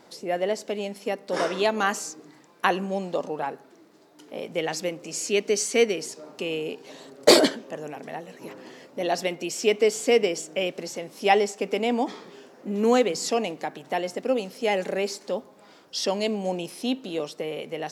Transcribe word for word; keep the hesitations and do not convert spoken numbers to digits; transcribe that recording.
de la experiencia todavía más al mundo rural. Eh, de las veintisiete sedes que, perdonadme la alergia, de las veintisiete sedes eh, presenciales que tenemos, nueve son en capitales de provincia, el resto son en municipios de, de las